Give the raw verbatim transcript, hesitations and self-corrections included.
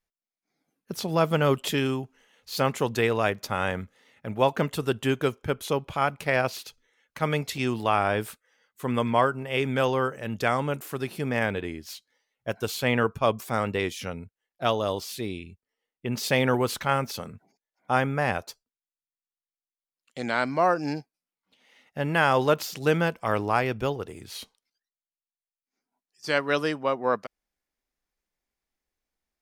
It's eleven oh two Central Daylight Time, and welcome to the Duke of Pipso podcast, coming to you live from the Martin A. Miller Endowment for the Humanities at the Sainer Pub Foundation, L L C, in Sainer, Wisconsin. I'm Matt. And I'm Martin. And now let's limit our liabilities. Is that really what we're about?